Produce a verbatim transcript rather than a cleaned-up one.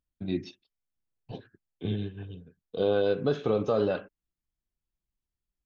Unidos. Eh, mas pronto, olha,